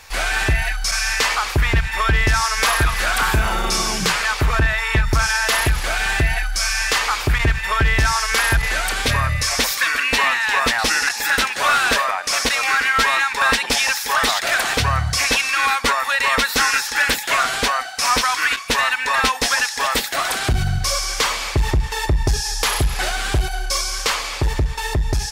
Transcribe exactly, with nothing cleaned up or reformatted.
I'm finna put it on the map. Now put a hit by that. I'm finna put it on the map. Stepping out. I tell them what. If they wanna run, I'm about to get a fresh cut. And you know I rock with Arizona Spence. R O B, let them know where the bus goes.